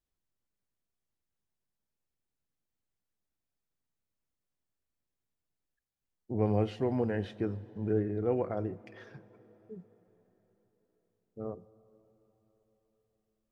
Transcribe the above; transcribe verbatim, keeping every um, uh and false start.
يبقى مشروع منعش كده، بيروق عليك. اه.